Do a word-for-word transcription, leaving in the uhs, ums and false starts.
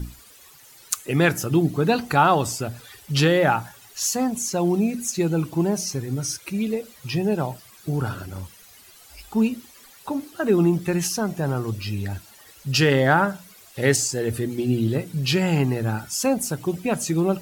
Emersa dunque dal caos, Gea, senza unirsi ad alcun essere maschile, generò Urano. E qui compare un'interessante analogia. Gea, essere femminile, genera senza accoppiarsi con alcun